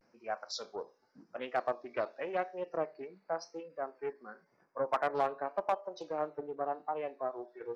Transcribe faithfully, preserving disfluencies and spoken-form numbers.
media tersebut. Peningkatan tiga T yakni tracking, testing, dan treatment merupakan langkah tepat pencegahan penyebaran varian baru virus